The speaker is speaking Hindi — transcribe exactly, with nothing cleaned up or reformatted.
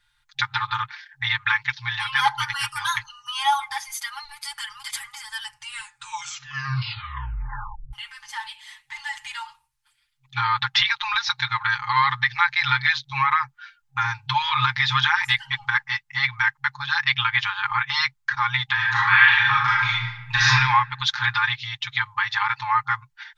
चद्दर उधर ये ब्लैंकेट्स मिल जाते हैं तो कोई दिक्कत नहीं होती। मेरा उल्टा सिस्टम है, मुझे गर्मी में ठंडी ज्यादा लगती है तो मेरे पे बेचारी पिघलती रहूं। तो ठीक है, तुम ले सकते हो कपड़े, और देखना कि लगेज तुम्हारा दो लगेज हो जाए, एक एक बैग एक बैकपैक हो जाए, एक लगेज हो जाए, और एक खाली जैसे हमने वहाँ पे कुछ खरीदारी की, चूंकि अब भाई जा रहे तो वहाँ का